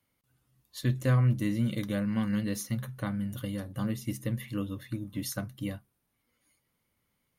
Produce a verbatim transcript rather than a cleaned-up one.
Ce terme désigne également l'un des cinq Karmendriya dans le système philosophique du Samkhya.